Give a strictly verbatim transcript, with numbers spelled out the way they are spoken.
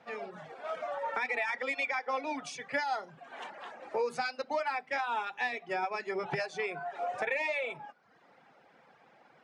Magari la clinica Colucci, o Santa Buona, eh, voglio per piacere. Tre.